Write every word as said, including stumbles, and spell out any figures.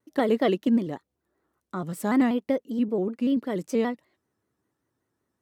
കളി കളിക്കുന്നില്ല. അവസാനായിട്ട് ഈ ബോർഡ് ഗെയിം കളിച്ചയാൾ